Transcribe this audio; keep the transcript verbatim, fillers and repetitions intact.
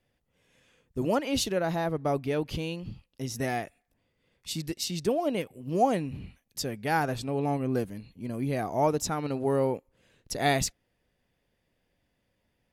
The one issue that I have about Gayle King is that she's she's doing it, one, to a guy that's no longer living. You know, you have all the time in the world to ask